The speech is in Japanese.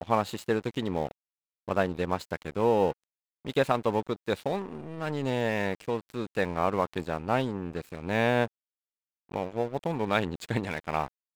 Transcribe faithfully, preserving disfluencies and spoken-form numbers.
お話ししてる時にも話題に出ましたけど、ミケさんと僕ってそんなにね、共通点があるわけじゃないんですよね。もうほほとんどないに近いんじゃないかな。